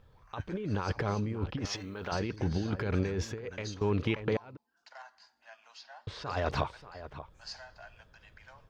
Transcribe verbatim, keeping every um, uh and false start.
अपनी नाकामियों की जिम्मेदारी कबूल करने से एनरोन की क़यादत आया था